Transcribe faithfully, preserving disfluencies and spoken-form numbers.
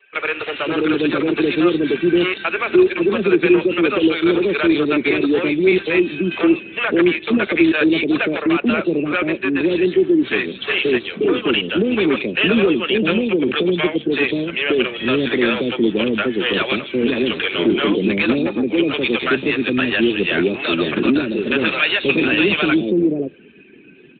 reverendo contador del Señor Montesinos, y además de lucir un puesto de pelo novedoso y revolucionario, también hoy viste con una camisa, una camisa y una corbata realmente de diseño. Sí, sí, señor, muy bonita, muy bonita, muy bonita, un poco preocupado. Sí, a mí me preguntan, se queda un poco corta. Ya, bueno, ya dicho que no, no, se queda un poco corta, un poquito más, diez detalles ya. No, no, perdona, las rayas son las lleva la...